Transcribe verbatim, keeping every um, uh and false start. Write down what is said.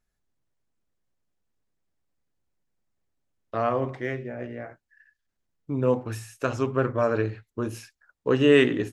Ah, ok, ya, ya. No, pues está súper padre. Pues, oye,